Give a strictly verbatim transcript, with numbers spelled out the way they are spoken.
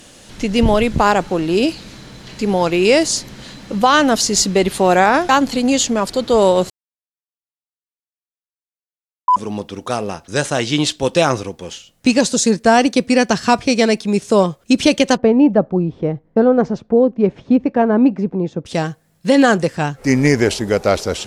Την τιμωρεί πάρα πολύ, τιμωρίες, βάναυση συμπεριφορά. Αν θρηνήσουμε αυτό το βρωμοτουρκάλα, δεν θα γίνεις ποτέ άνθρωπος. Πήγα στο σιρτάρι και πήρα τα χάπια για να κοιμηθώ. Ήπια και τα πενήντα που είχε. Θέλω να σας πω ότι ευχήθηκα να μην ξυπνήσω πια. Δεν άντεχα. Την είδες την κατάσταση.